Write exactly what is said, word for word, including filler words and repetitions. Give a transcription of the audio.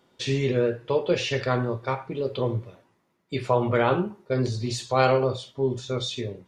S'gira tot aixecant el cap i la trompa, i fa un bram que ens dispara les pulsacions.